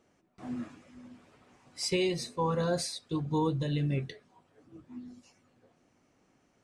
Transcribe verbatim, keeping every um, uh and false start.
Says for us to go the limit.